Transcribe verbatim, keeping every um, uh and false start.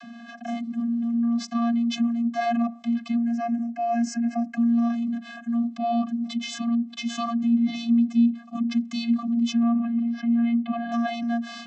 Non sta né in cielo né in terra, perché un esame non può essere fatto online, non può, ci, ci, sono, ci sono dei limiti oggettivi, come dicevamo, all'insegnamento online.